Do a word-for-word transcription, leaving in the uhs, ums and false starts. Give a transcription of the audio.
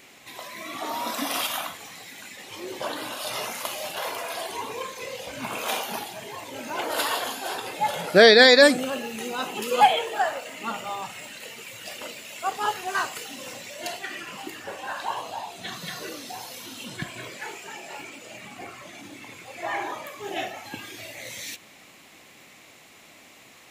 Đây đây đây.